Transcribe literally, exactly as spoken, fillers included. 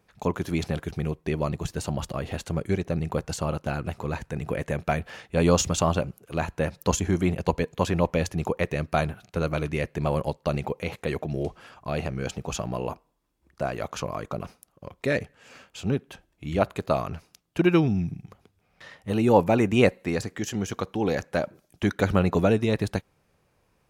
kolmekymmentäviisi neljäkymmentä minuuttia vaan niin sitä samasta aiheesta. Mä yritän, niin kuin, että saada tämä niin lähteä niin eteenpäin. Ja jos mä saan se lähteä tosi hyvin ja tope, tosi nopeasti niin eteenpäin tätä välidieettiä, mä voin ottaa niin ehkä joku muu aihe myös niin samalla tämän jakson aikana. Okei, so nyt jatketaan. Tududum. Eli joo, välidieetti ja se kysymys, joka tuli, että tykkääkö mä niin välidietistä,